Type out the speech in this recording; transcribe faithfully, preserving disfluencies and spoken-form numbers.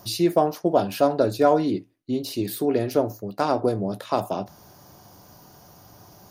西方出版商的交易引起苏联政府大规模挞伐。